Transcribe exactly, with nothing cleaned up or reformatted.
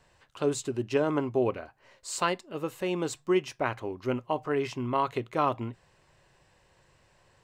close to the German border, site of a famous bridge battle during Operation Market Garden.